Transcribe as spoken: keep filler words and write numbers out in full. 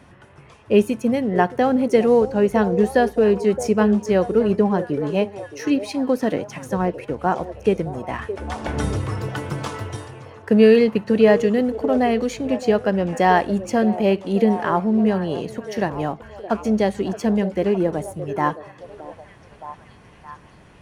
에이씨티는 락다운 해제로 더 이상 뉴사우스웨일즈 지방 지역으로 이동하기 위해 출입 신고서를 작성할 필요가 없게 됩니다. 금요일 빅토리아주는 코로나십구 신규 지역 감염자 이천백칠십구 명이 속출하며 확진자 수 이천 명대를 이어갔습니다.